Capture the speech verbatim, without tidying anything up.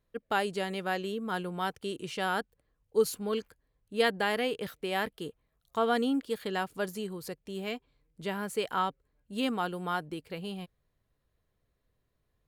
پائی جانے والی معلومات کی اشاعت اس ملک یا دائرہ اختیار کے قوانین کی خلاف ورزی ہو سکتی ہے جہاں سے آپ یہ معلومات دیکھ رہے ہیں۔